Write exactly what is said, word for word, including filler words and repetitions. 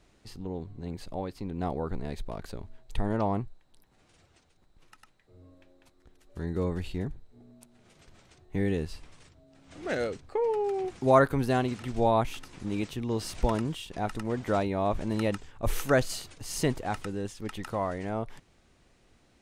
These little things always seem to not work on the Xbox, so let's turn it on. We're gonna go over here. Here it is. Well, cool. Water comes down, you get you washed, and you get your little sponge afterward, dry you off, and then you had a fresh scent after this with your car, you know?